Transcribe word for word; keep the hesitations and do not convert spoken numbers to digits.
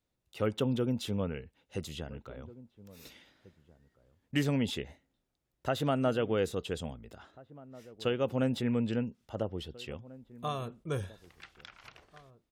결정적인 증언을 해주지 않을까요? 류성민 씨, 다시 만나자고 해서 죄송합니다. 저희가 보낸 질문지는 받아보셨지요? 아, 네.